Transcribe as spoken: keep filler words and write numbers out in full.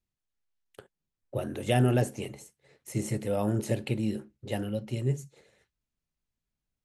Cuando ya no las tienes. Si se te va un ser querido, ya no lo tienes,